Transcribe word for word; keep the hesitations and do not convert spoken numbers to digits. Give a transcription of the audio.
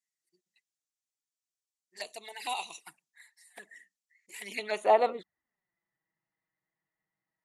لأ طب ما أنا هاقع يعني المسألة مش